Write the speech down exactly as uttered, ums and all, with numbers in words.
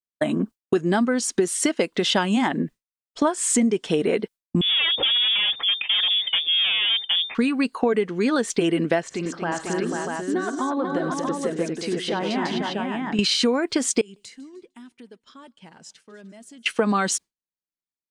with numbers specific to Cheyenne, plus syndicated, pre-recorded real estate investing classes, not all of them specific to Cheyenne. Be sure to stay tuned after the podcast for a message from our